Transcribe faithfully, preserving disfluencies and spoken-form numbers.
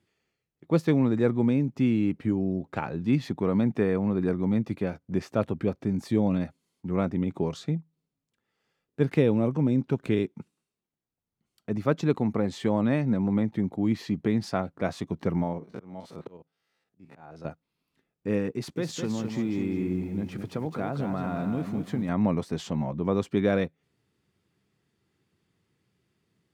Questo è uno degli argomenti più caldi, sicuramente è uno degli argomenti che ha destato più attenzione durante i miei corsi, perché è un argomento che è di facile comprensione nel momento in cui si pensa al classico termo- termostato di casa. Eh, e spesso non ci, non ci facciamo caso, ma noi funzioniamo allo stesso modo. Vado a spiegare